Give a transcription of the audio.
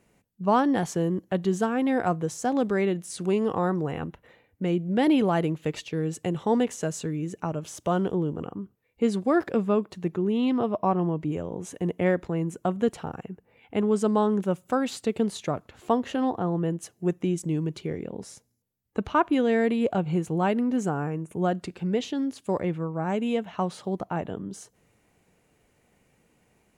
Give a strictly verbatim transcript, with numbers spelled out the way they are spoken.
Von Nessen, a designer of the celebrated swing arm lamp, made many lighting fixtures and home accessories out of spun aluminum. His work evoked the gleam of automobiles and airplanes of the time, and was among the first to construct functional elements with these new materials. The popularity of his lighting designs led to commissions for a variety of household items.